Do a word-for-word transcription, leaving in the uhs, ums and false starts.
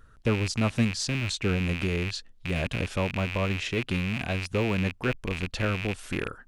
There was nothing sinister in the gaze, yet I felt my body shaking as though in a grip of a terrible fear.